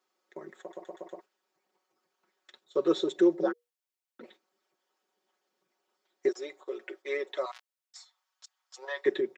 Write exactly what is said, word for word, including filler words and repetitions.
zero point four. So this is two point is equal to a times negative